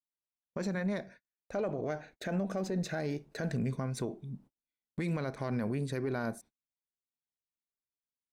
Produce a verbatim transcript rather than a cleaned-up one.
เพราะฉะนั้นเนี่ยถ้าเราบอกว่าฉันต้องเข้าเส้นชัยฉันถึงมีความสุขวิ่งมาราธอนเนี่ยวิ่งใช้เวลา